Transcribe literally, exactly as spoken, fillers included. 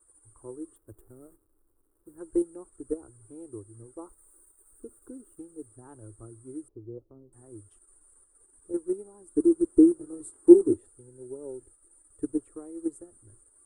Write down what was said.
the college, a term, who have been knocked about and handled in a rough but good-humoured manner by youths of their own age. They realized that it would be the most foolish thing in the world to betray resentment